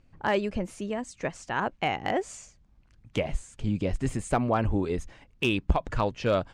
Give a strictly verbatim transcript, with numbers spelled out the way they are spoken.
Uh, you can see us dressed up as... Guess. Can you guess? This is someone who is a pop culture